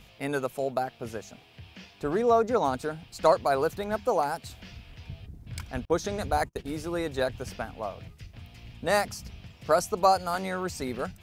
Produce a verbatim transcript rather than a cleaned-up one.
into the full back position. To reload your launcher, start by lifting up the latch and pushing it back to easily eject the spent load. Next, press the button on your receiver